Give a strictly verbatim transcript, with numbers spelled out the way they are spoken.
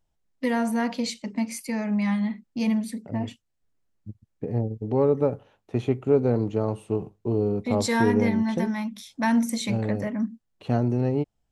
Biraz daha keşfetmek istiyorum yani yeni Evet. müzikler. Ee, bu arada teşekkür ederim Cansu, e, Rica tavsiyelerin ederim, ne için. demek. Ben de teşekkür Ee, ederim. Kendine iyi